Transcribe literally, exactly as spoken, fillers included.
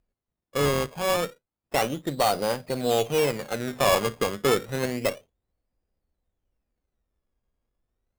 เออถ้าจ่ายยี่สิบบาทนะจะโมเพิ่มอันนี้ต่อมาเขียนเปิดให้มันแบบ